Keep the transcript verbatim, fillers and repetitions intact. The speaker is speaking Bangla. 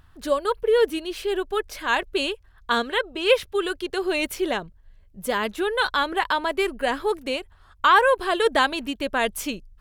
জনপ্রিয় জিনিসের ওপর ছাড় পেয়ে আমরা বেশ পুলকিত হয়েছিলাম, যার জন্য আমরা আমাদের গ্রাহকদের আরও ভালো দামে দিতে পারছি।